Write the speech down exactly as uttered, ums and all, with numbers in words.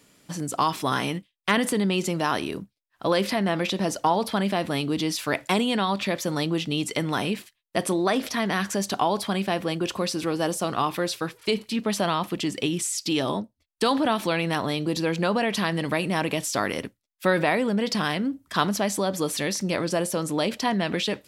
lessons offline, and it's an amazing value. A lifetime membership has all twenty-five languages for any and all trips and language needs in life. That's a lifetime access to all twenty-five language courses Rosetta Stone offers for fifty percent off, which is a steal. Don't put off learning that language. There's no better time than right now to get started. For a very limited time, Comments by Celebs listeners can get Rosetta Stone's lifetime membership